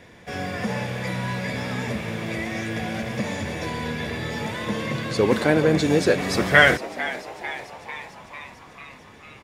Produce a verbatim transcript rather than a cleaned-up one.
So what kind of engine is it? So cars.